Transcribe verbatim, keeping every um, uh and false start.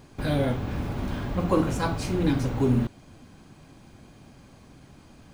เออรบกวนกระซับชื่อนามสกุล